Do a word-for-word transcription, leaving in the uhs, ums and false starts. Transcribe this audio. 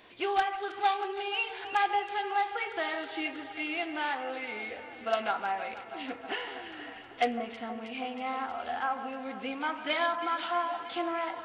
You ask what's wrong with me? My best friend Leslie says she's a C in Miley, but I'm not Miley. And next time we hang out, I will redeem myself. My heart can rest.